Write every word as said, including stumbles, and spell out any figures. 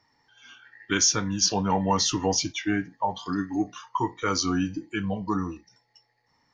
Les Samis sont néanmoins souvent situés entre le groupe caucasoïde et mongoloïde.